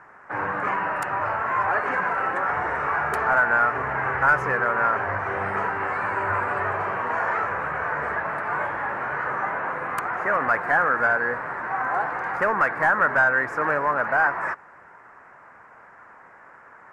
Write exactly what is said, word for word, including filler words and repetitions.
I don't know. Honestly, I don't know. Killing my camera battery. What? Killing my camera battery, so many long at bats.